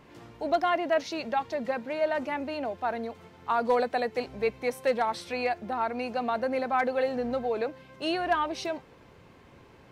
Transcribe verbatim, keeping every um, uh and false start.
ഉപകാര്യദർശി doctor Gabriela ഗാംബിനോ പറഞ്ഞു. ആഗോളതലത്തിൽ വ്യത്യസ്ത രാഷ്ട്രീയ, ധാർമ്മിക, മത നിലപാടുകളിൽ നിന്നുപോലും ഈ ഒരു ആവശ്യം